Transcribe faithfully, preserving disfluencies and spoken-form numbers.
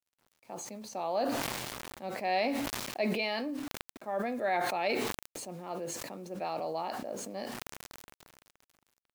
calcium solid. Okay, again, carbon graphite. Somehow this comes about a lot, doesn't it?